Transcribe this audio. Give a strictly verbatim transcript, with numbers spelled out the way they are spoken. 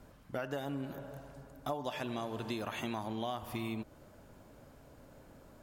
بعد أن أوضح الماوردي رحمه الله في